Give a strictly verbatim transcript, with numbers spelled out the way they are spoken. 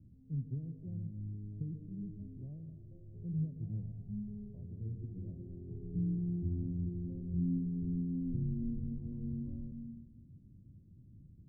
and grant them safety, love, and happiness all the days of your life.